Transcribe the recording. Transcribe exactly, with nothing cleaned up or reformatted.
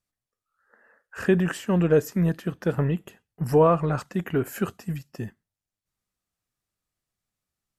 Réduction de la signature thermique, voir l'article furtivité.